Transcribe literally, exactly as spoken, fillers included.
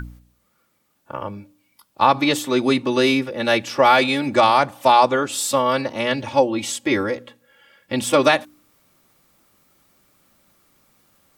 Um, obviously, we believe in a triune God, Father, Son, and Holy Spirit. And so that